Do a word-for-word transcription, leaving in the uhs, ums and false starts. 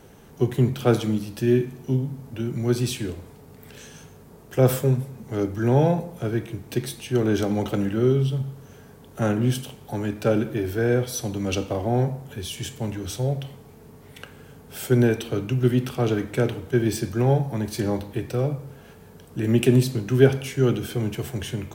Aucune trace d'humidité ou de moisissure. Plafond euh, blanc avec une texture légèrement granuleuse. Un lustre en métal et verre sans dommage apparent est suspendu au centre. Fenêtre double vitrage avec cadre P V C blanc en excellent état. Les mécanismes d'ouverture et de fermeture fonctionnent